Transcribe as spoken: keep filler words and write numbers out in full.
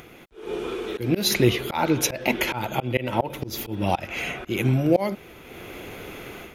Genüsslich radelte Eckhart an den Autos vorbei, die im Morgen